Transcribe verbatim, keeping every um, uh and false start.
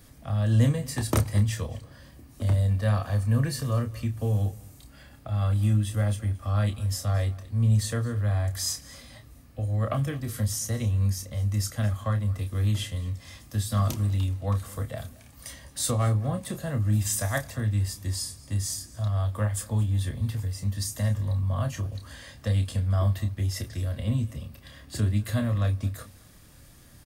uh, limits its potential. And uh, I've noticed a lot of people uh, use Raspberry Pi inside mini server racks or under different settings, and this kind of hard integration does not really work for them. So I want to kind of refactor this this this uh, graphical user interface into standalone module that you can mount it basically on anything. So they kind of like the